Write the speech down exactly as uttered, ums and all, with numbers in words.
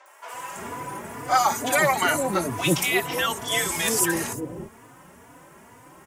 Ah, gentlemen. We can't help you, mister.